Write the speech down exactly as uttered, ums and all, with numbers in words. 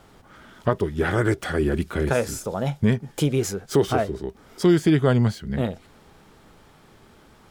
あとやられたらやり返す、返すとか ね, ね ティービーエス そうそうそうそう、はい、そういうセリフがありますよね、ええ